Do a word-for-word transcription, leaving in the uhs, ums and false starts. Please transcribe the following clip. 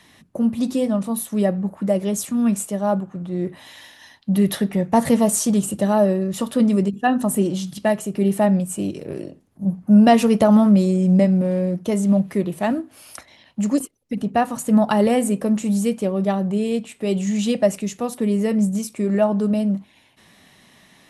compliqué dans le sens où il y a beaucoup d'agressions, et cetera, beaucoup de, de trucs euh, pas très faciles, et cetera, euh, surtout au niveau des femmes. Enfin, c'est, je dis pas que c'est que les femmes, mais c'est euh, majoritairement, mais même euh, quasiment que les femmes. Du coup, c'est que t'es pas forcément à l'aise et comme tu disais, t'es regardé, tu peux être jugé parce que je pense que les hommes ils se disent que leur domaine